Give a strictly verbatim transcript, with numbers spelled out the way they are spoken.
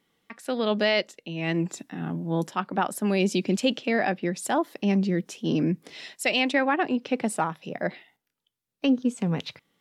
a little bit, and uh, we'll talk about some ways you can take care of yourself and your team. So Andrea, why don't you kick us off here? Thank you so much.